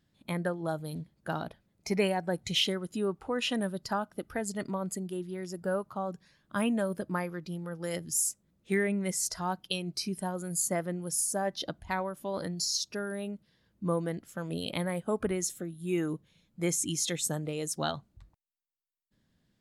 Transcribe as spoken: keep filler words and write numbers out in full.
and a loving God. Today, I'd like to share with you a portion of a talk that President Monson gave years ago called, I Know That My Redeemer Lives. Hearing this talk in two thousand seven was such a powerful and stirring moment for me, and I hope it is for you this Easter Sunday as well.